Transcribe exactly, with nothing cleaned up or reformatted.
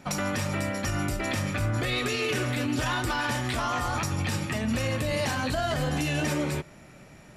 Baby, you can drive my car, and maybe I love you.